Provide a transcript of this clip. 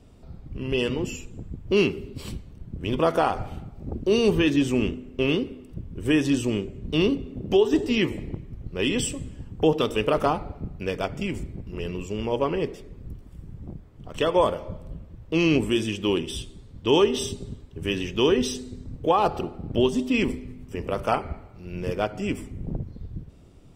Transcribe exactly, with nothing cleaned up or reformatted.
menos um. Vindo para cá. um vezes um, um. Vezes um, um. Positivo. Não é isso? Portanto, vem para cá. Negativo. Menos um novamente. Aqui agora. um vezes dois, dois. Vezes dois, quatro. Positivo. Vem para cá. Negativo.